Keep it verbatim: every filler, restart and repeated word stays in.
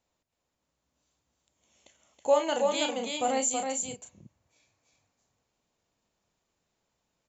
conor гейминг паразит